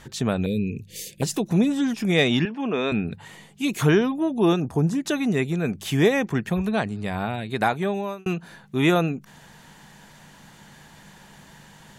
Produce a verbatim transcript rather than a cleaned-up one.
그렇지만은 아직도 국민들 중에 일부는 이게 결국은 본질적인 얘기는 기회 불평등 아니냐. 이게 나경원 의원